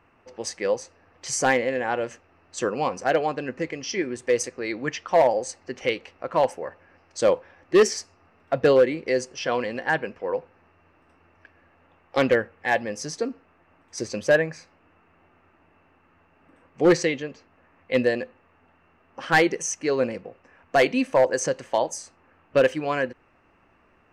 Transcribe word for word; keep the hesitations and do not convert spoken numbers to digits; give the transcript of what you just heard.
multiple skills to sign in and out of certain ones. I don't want them to pick and choose basically which calls to take a call for. So this ability is shown in the admin portal under admin system, system settings, voice agent, and then hide skill enable. By default it's set to false, but if you wanted